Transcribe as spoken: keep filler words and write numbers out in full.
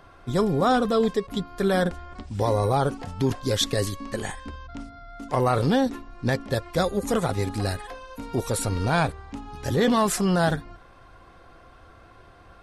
Еллар да үтеп киттеләр, балалар дүрт яшькә җиттеләр. Аларны мәктәпкә укырга бирделәр. Укысыннар, белем алсыннар.